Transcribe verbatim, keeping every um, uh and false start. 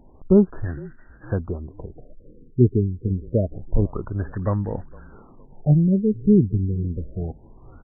"Bacon," said the undertaker, looking from the scrap of paper to Mister Bumble. "I never heard the name before.